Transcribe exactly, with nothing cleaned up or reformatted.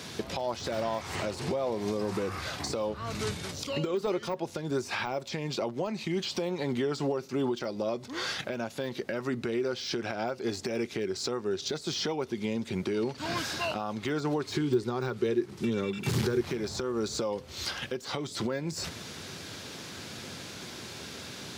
polish that off as well a little bit. So those are a couple things that have changed. Uh, one huge thing in Gears of War three, which I loved, and I think every beta should have, is dedicated servers, just to show what the game can do. Um, Gears of War two does not have beta, you know, dedicated servers, so it's host wins.